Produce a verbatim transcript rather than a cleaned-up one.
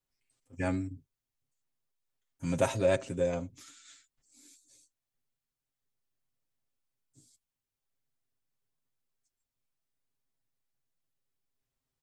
يا عم، اما ده احلى اكل ده يا عم.